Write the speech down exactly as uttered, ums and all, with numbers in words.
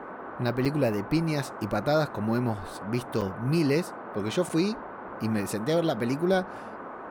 Una película de piñas y patadas como hemos visto miles, porque yo fui y me senté a ver la película